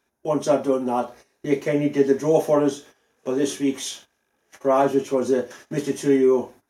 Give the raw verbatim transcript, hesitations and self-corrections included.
once I'd done that, yeah, Kenny did the draw for us for this week's prize, which was a Mister two U